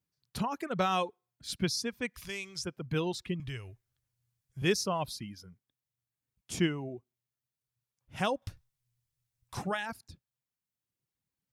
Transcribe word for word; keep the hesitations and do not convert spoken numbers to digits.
talking about specific things that the Bills can do this offseason to help craft